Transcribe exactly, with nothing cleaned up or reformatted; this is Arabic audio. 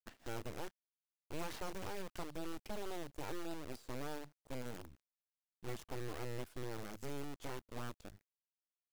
التابعة مشاريع تقديم كلمة متأمل بالصلاة كل يوم. يشكر المؤلف العظيم جاك واتر.